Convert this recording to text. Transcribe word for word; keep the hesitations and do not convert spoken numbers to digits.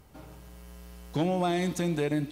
¿Cómo va a entender entonces